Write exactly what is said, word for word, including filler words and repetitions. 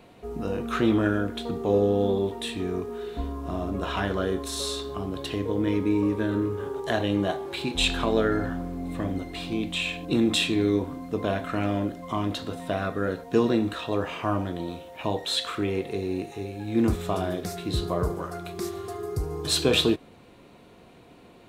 the creamer to the bowl to um, the highlights on the table, maybe even adding that peach color from the peach into the background onto the fabric. Building color harmony helps create a, a unified piece of artwork, especially